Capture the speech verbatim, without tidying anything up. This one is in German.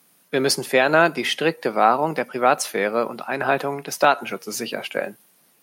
Wir müssen ferner die strikte Wahrung der Privatsphäre und Einhaltung des Datenschutzes sicherstellen.